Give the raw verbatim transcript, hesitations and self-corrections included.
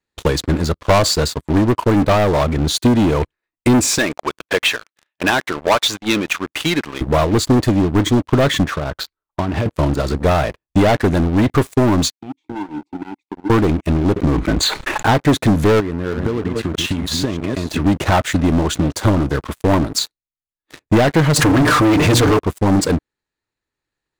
placement is a process of re-recording dialogue in the studio in sync with the picture. An actor watches the image repeatedly while listening to the original production tracks on headphones as a guide. The actor then re-performs each line to match the wording and lip movements. Actors can vary in their ability to achieve sync and to recapture the emotional tone of their performance. The actor has to recreate his or her performance and